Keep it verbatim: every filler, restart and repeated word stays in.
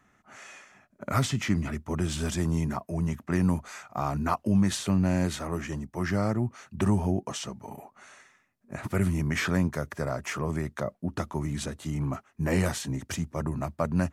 Hasiči měli podezření na únik plynu a na úmyslné založení požáru druhou osobou. První myšlenka, která člověka u takových zatím nejasných případů napadne,